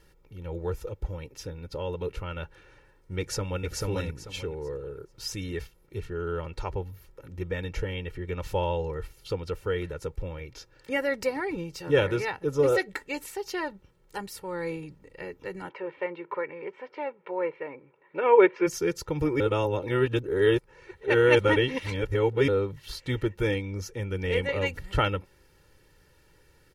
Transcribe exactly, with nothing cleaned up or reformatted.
you know, worth of points, and it's all about trying to make someone make someone flinch or see if, if you're on top of the abandoned train, if you're going to fall, or if someone's afraid, that's a point. Yeah, they're daring each other. Yeah, yeah. It's, a, it's, a, it's such a, I'm sorry, uh, not to offend you, Courtney, it's such a boy thing. No, it's it's it's completely all everybody, you know, of stupid things in the name of like, trying to